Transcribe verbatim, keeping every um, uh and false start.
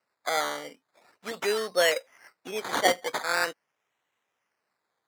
Um, you do, but you need to set the time.